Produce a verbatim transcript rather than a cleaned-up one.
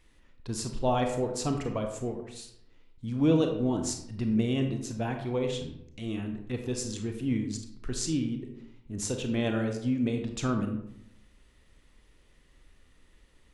to supply Fort Sumter by force, you will at once demand its evacuation, and, if this is refused, proceed in such a manner as you may determine